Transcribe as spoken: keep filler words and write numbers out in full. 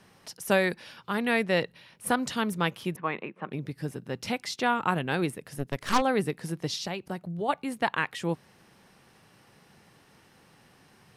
So I know that sometimes my kids won't eat something because of the texture. I don't know. Is it because of the colour? Is it because of the shape? Like, what is the actual